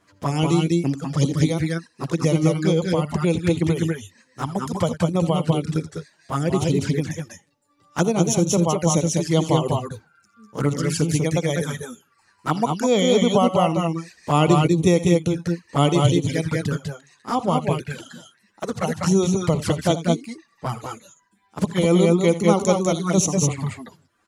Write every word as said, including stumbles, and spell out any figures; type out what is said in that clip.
പാടി നമുക്ക് ഫലിപ്പിക്കാൻ. അപ്പൊ ജനങ്ങൾക്ക് പാട്ട് കേൾപ്പിക്കുമ്പോഴേ നമുക്ക് പറ്റുന്ന പാട്ടെടുത്ത് പാടി ഫലിപ്പിക്കണ്ടേ. അതിനനുസരിച്ച് പാട്ട് സെലക്ട് ചെയ്യാൻ പാടും. ഓരോരുത്തരും ശ്രദ്ധിക്കേണ്ട കാര്യം നമുക്ക് ഏത് പാട്ടാണ് പാടി വൃത്തിയാക്കിയിട്ട് പാടി ഫലിപ്പിക്കാൻ പറ്റുക ആ പാട്ട് കേൾക്കുക. അത് പ്രാക്ടീസ് ചെയ്ത് പെർഫെക്റ്റ് ആക്കി പാടാണ്. അപ്പൊ കേൾക്കുന്ന ആൾക്കാർക്ക് നല്ല സന്തോഷമുണ്ടാവും.